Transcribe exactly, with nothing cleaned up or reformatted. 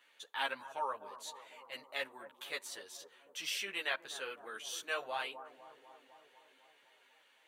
Adam Horowitz and Edward Kitsis to shoot an episode where Snow White